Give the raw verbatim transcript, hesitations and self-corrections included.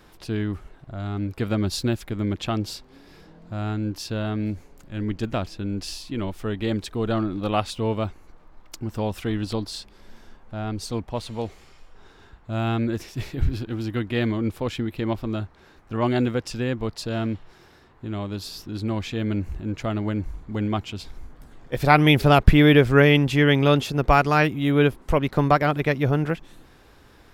to um, give them a sniff, give them a chance, and um, and we did that. And you know, for a game to go down into the last over with all three results um, still possible, um, it, it was it was a good game. Unfortunately, we came off on the, the wrong end of it today, but um, you know, there's there's no shame in, in trying to win win matches. If it hadn't been for that period of rain during lunch and the bad light, you would have probably come back out to get your hundred.